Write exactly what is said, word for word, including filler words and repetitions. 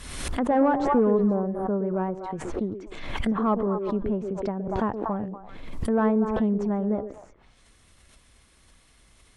As I watched the old man slowly rise to his feet and hobble a few paces down the platform, the lines came to my lips.